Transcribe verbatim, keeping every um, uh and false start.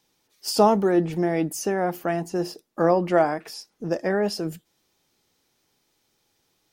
Sawbridge married Sarah Frances Earl Drax, the heiress of